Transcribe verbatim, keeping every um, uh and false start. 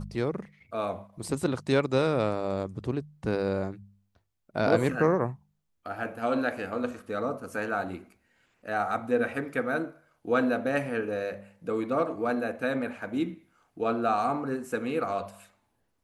الاختيار. اه. مسلسل الاختيار ده آه، بطولة آه، آه، بص، أمير ه- كرارة. هت- هقول لك هقول لك اختيارات هسهل عليك. آه، عبد الرحيم كمال، ولا باهر آه، دويدار، ولا تامر حبيب، ولا عمرو سمير عاطف؟